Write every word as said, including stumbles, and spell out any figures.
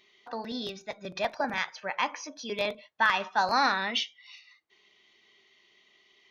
believes that the diplomats were executed by Phalange.